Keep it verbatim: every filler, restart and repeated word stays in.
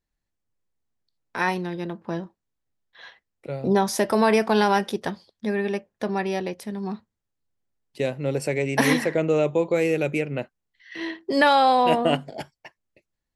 Ay, no, yo no puedo. Claro. No sé cómo haría con la vaquita. Yo creo que le tomaría leche nomás. Ya, no le sacaría ni ir sacando de a poco ahí de la pierna. No.